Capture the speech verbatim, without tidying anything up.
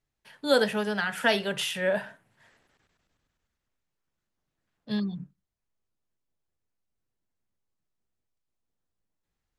饿的时候就拿出来一个吃。嗯